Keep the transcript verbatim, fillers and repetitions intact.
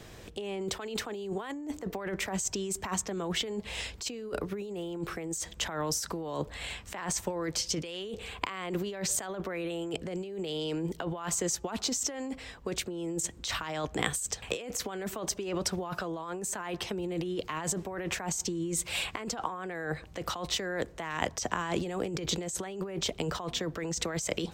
In twenty twenty-one, the Board of Trustees passed a motion to rename Prince Charles School. Fast forward to today, and we are celebrating the new name, Oasis Waterston, which means Child Nest. It's wonderful to be able to walk alongside community as a Board of Trustees and to honor the culture that, uh, you know, Indigenous language and culture brings to our city.